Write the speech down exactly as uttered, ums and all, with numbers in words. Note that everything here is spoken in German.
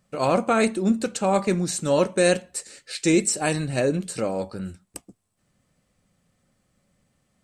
Bei der Arbeit unter Tage muss Norbert stets einen Helm tragen.